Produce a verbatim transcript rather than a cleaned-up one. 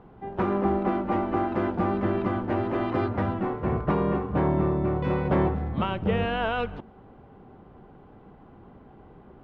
My gal